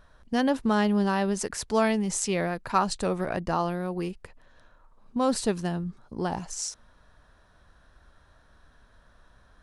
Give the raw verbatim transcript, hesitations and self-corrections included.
None of mine when I was exploring the Sierra cost over a dollar a week. Most of them less.